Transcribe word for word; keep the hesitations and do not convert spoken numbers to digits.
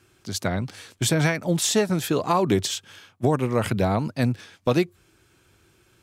te staan. Dus er zijn ontzettend veel audits worden er gedaan. En wat ik